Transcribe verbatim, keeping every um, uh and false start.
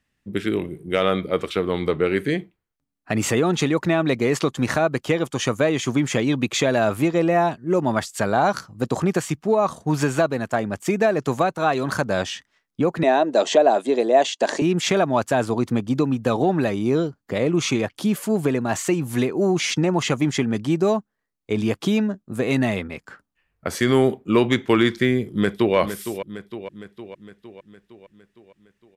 בשביל גלנט עד עכשיו לא מדבר איתי. הניסיון של יוקנעם לגייס לו תמיכה בקרב תושבי היישובים שהעיר ביקשה להעביר אליה לא ממש צלח, ותוכנית הסיפוח הוזזה בינתיים הצידה לטובת רעיון חדש. יוקנעם דרשה להעביר אליה שטחים של המועצה האזורית מגידו מדרום לעיר, כאלו שיקיפו ולמעשה יבלעו שני מושבים של מגידו, אליקים ועין העמק. עשינו לובי פוליטי מטורף. מטורף, מטורף, מטורף, מטורף, מטורף, מטורף, מטורף.